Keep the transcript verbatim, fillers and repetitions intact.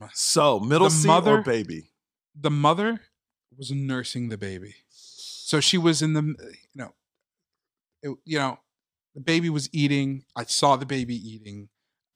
So middle the seat mother, or baby? The mother was nursing the baby. So she was in the, you know, it, you know, the baby was eating. I saw the baby eating.